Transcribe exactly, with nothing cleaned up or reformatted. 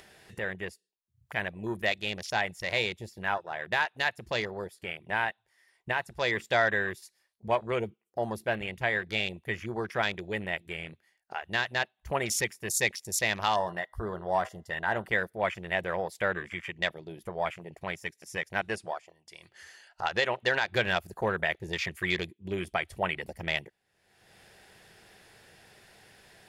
sit there and just kind of move that game aside and say, hey, it's just an outlier. Not not to play your worst game, not not to play your starters, what would have almost been the entire game because you were trying to win that game. Uh, not not twenty-six to six to Sam Howell and that crew in Washington. I don't care if Washington had their whole starters. You should never lose to Washington twenty-six to six. Not this Washington team. Uh, they don't. They're not good enough at the quarterback position for you to lose by twenty to the Commanders.